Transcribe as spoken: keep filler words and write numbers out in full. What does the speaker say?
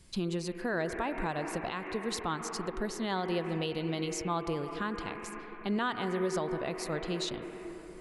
Changes occur as byproducts of active response to the personality of the mate in many small daily contexts, and not as a result of exhortation.